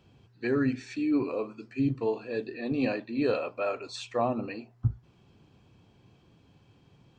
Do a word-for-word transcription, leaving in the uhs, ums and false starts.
Very few of the people had any idea about astronomy.